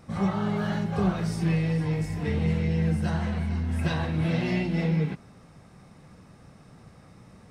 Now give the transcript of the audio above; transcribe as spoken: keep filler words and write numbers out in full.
Золотой свет слеза,